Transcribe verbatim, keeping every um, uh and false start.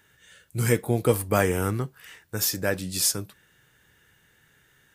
no recôncavo baiano, na cidade de Santo